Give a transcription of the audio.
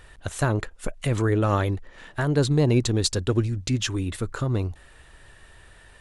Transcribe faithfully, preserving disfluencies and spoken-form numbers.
a thank for every line, and as many to Mister W. Didgweed for coming.